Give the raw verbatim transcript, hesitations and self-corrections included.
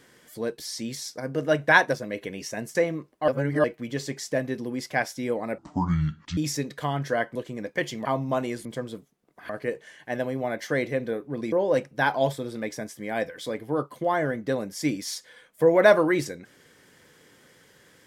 flip cease, but like that doesn't make any sense. Same argument here, like we just extended Luis Castillo on a pretty decent contract looking in the pitching, how money is in terms of market, and then we want to trade him to relieve role. Like that also doesn't make sense to me either. So like if we're acquiring Dylan Cease for whatever reason,